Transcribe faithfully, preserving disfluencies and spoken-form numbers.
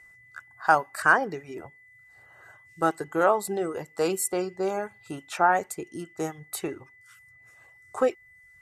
How kind of you. But the girls knew if they stayed there, he'd try to eat them too. Quick,